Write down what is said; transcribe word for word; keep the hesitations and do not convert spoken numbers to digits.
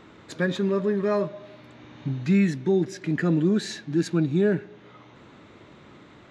Suspension leveling valve. These bolts can come loose. This one here